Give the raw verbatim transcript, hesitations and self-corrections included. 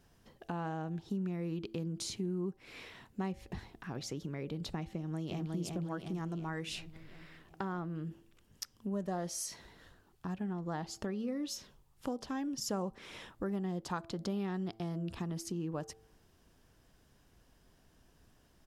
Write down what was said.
Um, he married into my, obviously he married into my family, and he's been working on the marsh um, with us, I don't know, the last three years full time. So we're going to talk to Dan and kind of see what's